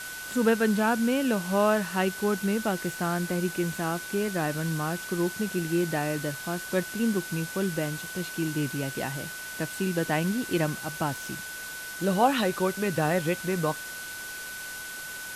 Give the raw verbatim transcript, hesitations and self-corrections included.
सूबे पंजाब में Lahore high court में पाकिस्तान तहरीक इंसाफ के रायबंद मार्च को रोकने के लिए दायर दरख्वास्त पर तीन रुकनी फुल बेंच तश्कील दे दिया गया है। तफसील बताएंगी इरम अब्बासी। लाहौर हाई कोर्ट में दायर रिट में